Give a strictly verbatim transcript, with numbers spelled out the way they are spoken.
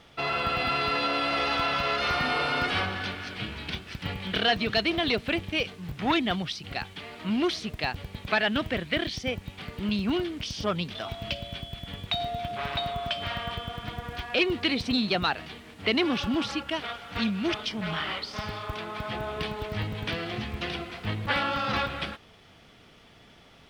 Radio Cadena le ofrece buena música, música para no perderse ni un sonido. Entre sin llamar, tenemos música y mucho más.